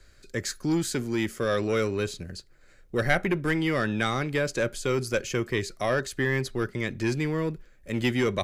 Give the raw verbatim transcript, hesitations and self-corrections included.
exclusively for our loyal listeners. We're happy to bring you our non-guest episodes that showcase our experience working at Disney World and give you a